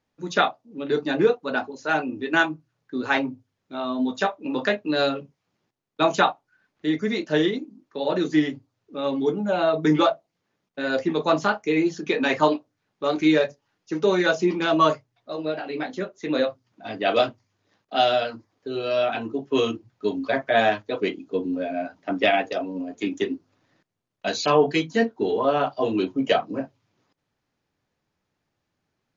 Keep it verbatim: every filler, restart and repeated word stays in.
Phú Trọng mà được nhà nước và Đảng Cộng sản Việt Nam cử hành uh, một trọng một cách uh, long trọng. Thì quý vị thấy có điều gì uh, muốn uh, bình luận uh, khi mà quan sát cái sự kiện này không? Vâng, thì uh, chúng tôi uh, xin uh, mời ông Đặng Đình Mạnh trước. Xin mời ông. À, dạ vâng. À, thưa anh Quốc Phương cùng các uh, các vị cùng uh, tham gia trong uh, chương trình. À, sau cái chết của ông Nguyễn Phú Trọng á,